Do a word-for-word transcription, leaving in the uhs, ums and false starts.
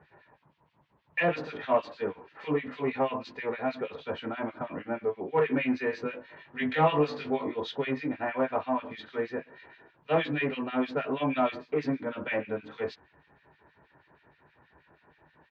ever so hard steel, fully, fully hardened steel. It has got a special name, I can't remember, but what it means is that regardless of what you're squeezing, however hard you squeeze it, those needle nose, that long nose, isn't going to bend and twist.